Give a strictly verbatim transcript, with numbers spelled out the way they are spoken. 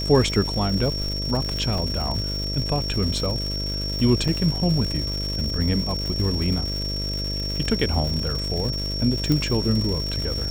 Forrester climbed up, brought the child down, and thought to himself, "You will take him home with you, and bring him up with your Lena." He took it home, therefore, and the two children grew up together.